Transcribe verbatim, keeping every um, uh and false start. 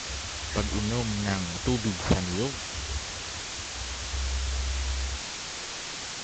pag-inom ng tubig sa niyog.